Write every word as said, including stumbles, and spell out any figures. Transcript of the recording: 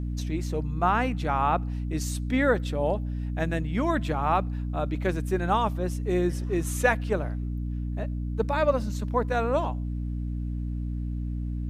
ministry. So my job is spiritual, and then your job, uh, because it's in an office, is, is secular. The Bible doesn't support that at all.